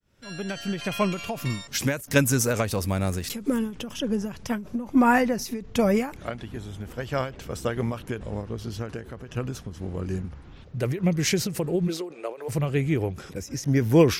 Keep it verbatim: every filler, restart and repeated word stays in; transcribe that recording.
Und bin natürlich davon betroffen. Schmerzgrenze ist erreicht aus meiner Sicht. Ich habe meiner Tochter gesagt, tank nochmal, das wird teuer. Eigentlich ist es eine Frechheit, was da gemacht wird, aber das ist halt der Kapitalismus, wo wir leben. Da wird man beschissen von oben bis unten, aber nur von der Regierung. Das ist mir wurscht.